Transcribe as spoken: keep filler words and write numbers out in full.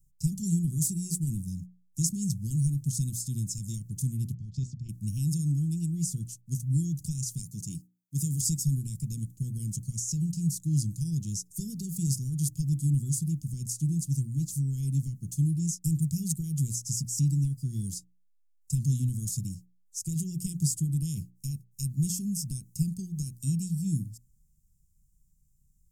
Temple University is one of them. This means one hundred percent of students have the opportunity to participate in hands-on learning and research with world-class faculty. With over six hundred academic programs across seventeen schools and colleges, Philadelphia's largest public university provides students with a rich variety of opportunities and propels graduates to succeed in their careers. Temple University. Schedule a campus tour today at admissions dot temple dot e d u.